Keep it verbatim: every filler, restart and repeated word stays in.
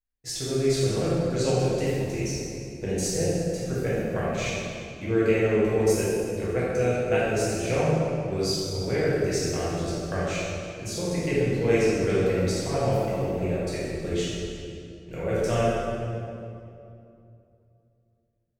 is to release were not a result of difficulties, but instead to prevent a crash. Eurogamer reports that director Mathias de Jong was aware of the disadvantages of Crunch and sought to give employees of Guerrilla Games time off in the lead up to completion. No overtime,